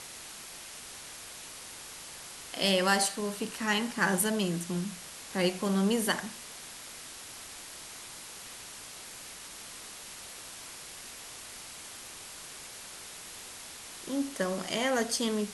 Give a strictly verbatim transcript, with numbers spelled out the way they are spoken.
É, eu acho que eu vou ficar em casa mesmo, para economizar. Então, ela tinha me